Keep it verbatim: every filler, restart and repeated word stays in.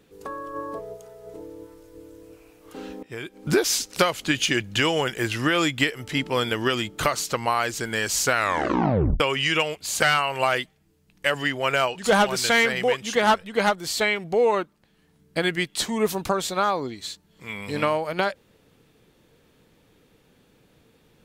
Yeah, this stuff that you're doing is really getting people into really customizing their sound, so you don't sound like everyone else. You can have the, the same, same board. You can have you can have the same board, and it'd be two different personalities. Mm-hmm. You know, and that